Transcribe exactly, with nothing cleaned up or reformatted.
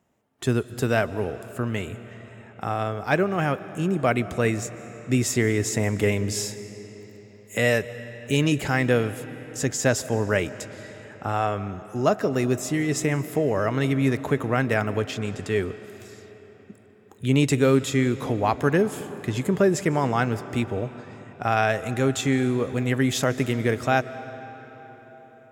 to the to that rule for me. Uh, I don't know how anybody plays these Serious Sam games at any kind of successful rate. Um, luckily, with Serious Sam four, I'm going to give you the quick rundown of what you need to do. You need to go to cooperative, because you can play this game online with people, uh, and go to, whenever you start the game, you go to class.